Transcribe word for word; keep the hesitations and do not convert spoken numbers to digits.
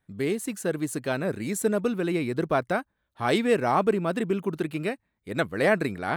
பேசிக் சர்வீஸுக்கான reasonable விலைய எதிர்பார்த்தா highway robbery மாதிரி bill குடுத்திருக்கீங்க, என்ன விளையாடுறீங்களா?